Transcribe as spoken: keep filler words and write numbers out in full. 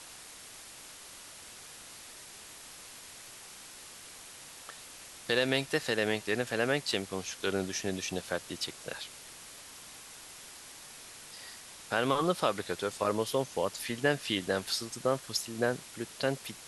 Felemenk'te Felemenklerin Felemenkçe mi konuştuklarını düşüne düşüne fertliği çektiler. Fermanlı fabrikatör, farmason Fuat, filden fiilden, fısıltıdan fosilden, flütten